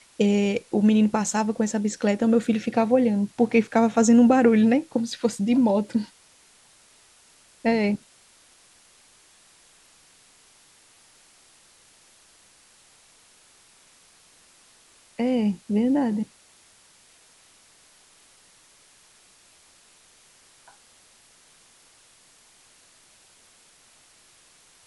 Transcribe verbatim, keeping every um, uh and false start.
é, o menino passava com essa bicicleta, o meu filho ficava olhando, porque ficava fazendo um barulho, né? Como se fosse de moto. É, é, verdade.